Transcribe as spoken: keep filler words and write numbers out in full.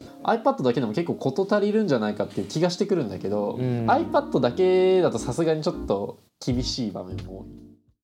iPad だけでも結構事足りるんじゃないかっていう気がしてくるんだけど、うん、iPad だけだとさすがにちょっと厳しい場面も多い。